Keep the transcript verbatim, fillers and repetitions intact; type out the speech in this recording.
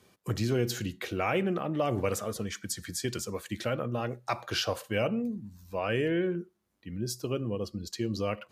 Und die soll jetzt für die kleinen Anlagen, wobei das alles noch nicht spezifiziert ist, aber für die kleinen Anlagen abgeschafft werden, weil die Ministerin, weil das Ministerium sagt,